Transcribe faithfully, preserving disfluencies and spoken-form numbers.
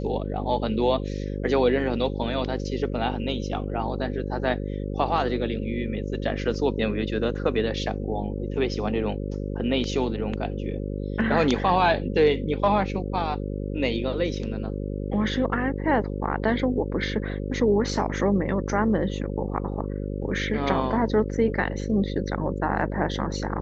作，然后很多，而且我认识很多朋友，他其实本来很内向，然后但是他在画画的这个领域每次展示的作品，我就觉得特别的闪光，我特别喜欢这种很内秀的这种感觉。然后你画画，对你画画是画哪一个类型的呢？我是用 iPad 画，但是我不是，就是我小时候没有专门学过画画，我是长大就自己感兴趣，然后在 iPad 上瞎